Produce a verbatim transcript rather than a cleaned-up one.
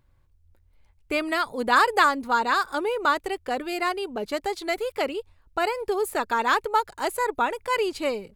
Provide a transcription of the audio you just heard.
તેમના ઉદાર દાન દ્વારા અમે માત્ર કરવેરાની બચત જ નથી કરી પરંતુ સકારાત્મક અસર પણ કરી છે!